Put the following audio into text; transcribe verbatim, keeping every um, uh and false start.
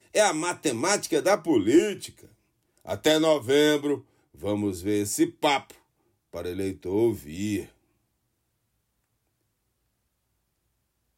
É a matemática da política. Até novembro, vamos ver esse papo para o eleitor ouvir.